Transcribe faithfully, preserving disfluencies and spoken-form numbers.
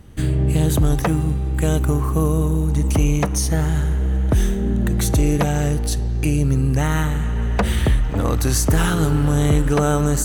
Я смотрю, как уходят лица, как стираются имена, но ты стала моей главной